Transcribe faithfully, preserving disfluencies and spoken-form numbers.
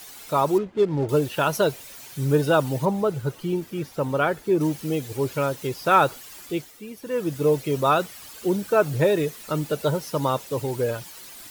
काबुल के मुगल शासक मिर्ज़ा मुहम्मद हकीम की सम्राट के रूप में घोषणा के साथ एक तीसरे विद्रोह के बाद उनका धैर्य अंततः समाप्त हो गया।